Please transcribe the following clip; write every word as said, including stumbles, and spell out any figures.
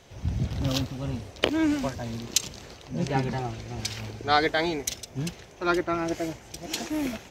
ना आगे टांगी ना आगे टांगी